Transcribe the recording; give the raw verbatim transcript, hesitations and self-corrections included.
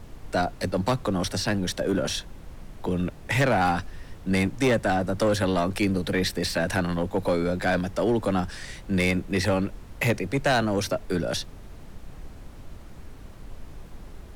että, että on pakko nousta sängystä ylös, kun herää, niin tietää, että toisella on kintut ristissä, että hän on ollut koko yön käymättä ulkona, niin, niin se on heti pitää nousta ylös.